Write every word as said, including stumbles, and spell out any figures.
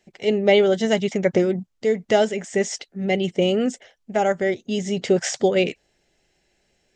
in many religions, I do think that they would there does exist many things that are very easy to exploit.